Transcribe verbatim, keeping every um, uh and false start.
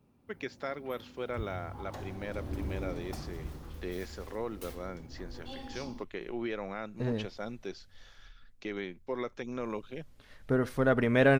Que Star Wars fuera la, la primera, primera de ese, de ese rol, ¿verdad? En ciencia ficción, porque hubieron an- eh. muchas antes que por la tecnología. Pero fue la primera